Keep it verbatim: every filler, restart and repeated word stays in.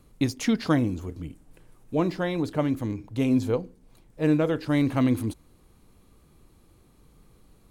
is two trains would meet. One train was coming from Gainesville and another train coming from